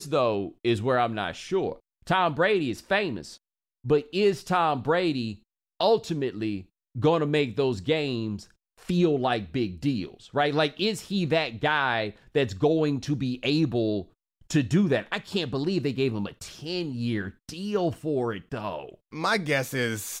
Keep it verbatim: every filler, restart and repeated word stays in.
though, is where I'm not sure. Tom Brady is famous, but is Tom Brady ultimately going to make those games feel like big deals, right? Like, is he that guy that's going to be able to do that? I can't believe they gave him a ten-year deal for it, though. My guess is